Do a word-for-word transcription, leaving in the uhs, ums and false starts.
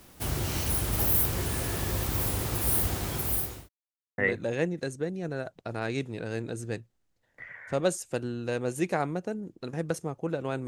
ايوه. الاغاني الاسباني انا لا انا عاجبني الاغاني الاسباني. فبس فالمزيكا عامه انا بحب اسمع كل انواع